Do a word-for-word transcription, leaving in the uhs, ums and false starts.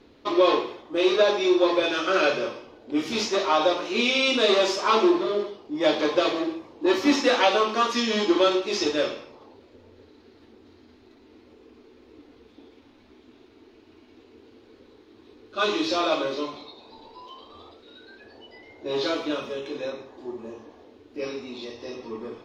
Wow, meiladi wa bana Adam, le fils de Adam, hina yas'aluhu yagadabu. Le fils de Adam, quand il lui demande, il s'énerve. Quand je suis à la maison, les gens viennent avec leurs problèmes. Tel dit, j'ai tel problème.